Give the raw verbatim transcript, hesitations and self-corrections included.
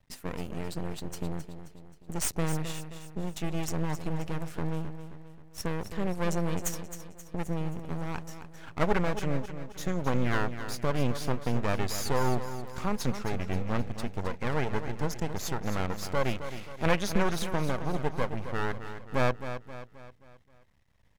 for eight years in Argentina. The Spanish and the Judaism all came together for me. So it kind of resonates with me a lot. I would imagine, too, when you're studying something that is so concentrated in one particular area, that it does take a certain amount of study. And I just noticed from that little bit that we heard that